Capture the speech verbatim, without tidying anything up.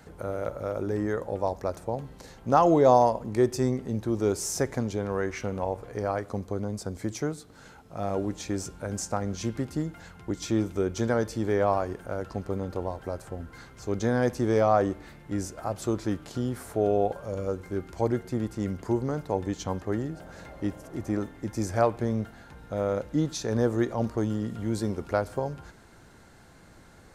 uh, layer of our platform. Now we are getting into the second generation of A I components and features, uh, which is Einstein G P T, which is the generative A I uh, component of our platform. So generative A I is absolutely key for uh, the productivity improvement of each employee. It, it, it is helping uh, each and every employee using the platform